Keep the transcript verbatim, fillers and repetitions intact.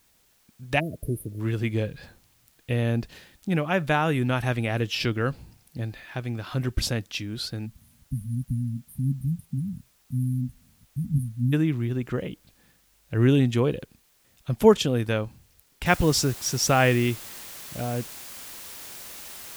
that tasted really good. And, you know, I value not having added sugar and having the one hundred percent juice, and really, really great. I really enjoyed it. Unfortunately, though, capitalistic society uh,